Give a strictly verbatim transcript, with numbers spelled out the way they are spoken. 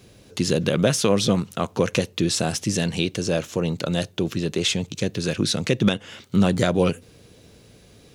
tizeddel beszorzom, akkor kétszáztizenhétezer forint a nettó fizetés jön ki kétezer-huszonkettőben, nagyjából